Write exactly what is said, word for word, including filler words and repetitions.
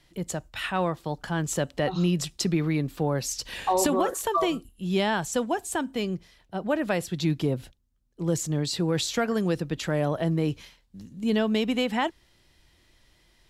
It's a powerful concept that oh. needs to be reinforced. Over, so what's something, over. yeah, so what's something, uh, what advice would you give listeners who are struggling with a betrayal and they, you know, maybe they've had